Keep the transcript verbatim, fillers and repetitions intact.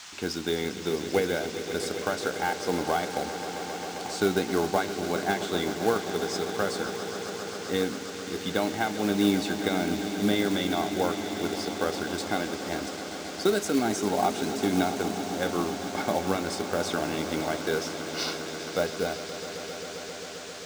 because of the, the way that the suppressor acts on the rifle, so that your rifle would actually work with a suppressor. If, if you don't have one of these, your gun may or may not work with a suppressor, just kind of depends. So that's a nice little option too, not to ever run a suppressor on anything like this. But uh,